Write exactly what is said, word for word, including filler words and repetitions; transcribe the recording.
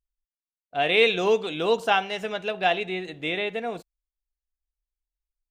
अरे लोग लोग सामने से मतलब गाली दे दे रहे थे ना उस